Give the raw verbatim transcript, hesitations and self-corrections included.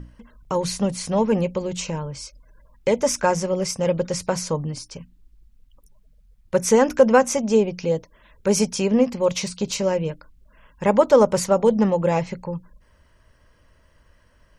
а уснуть снова не получалось. Это сказывалось на работоспособности. Пациентка двадцать девять лет, позитивный творческий человек. Работала по свободному графику.